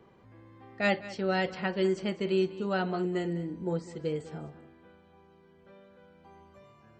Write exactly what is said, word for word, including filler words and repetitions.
까치와 작은 새들이 쪼아먹는 모습에서